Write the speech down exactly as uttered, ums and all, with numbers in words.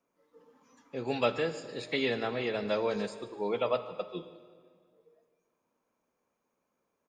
Egun batez, eskaileren amaieran dagoen ezkutuko gela bat topatu du.